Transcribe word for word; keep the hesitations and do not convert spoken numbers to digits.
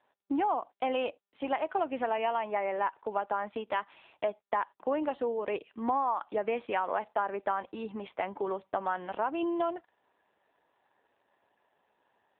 Joo, eli sillä ekologisella jalanjäljellä kuvataan sitä, että kuinka suuri maa- ja vesialue tarvitaan ihmisten kuluttaman ravinnon,